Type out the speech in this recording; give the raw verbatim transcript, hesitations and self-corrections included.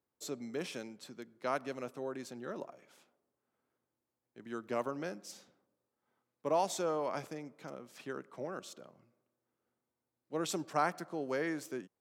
submission to the God-given authorities in your life. Maybe your government, but also, I think, kind of here at Cornerstone. What are some practical ways that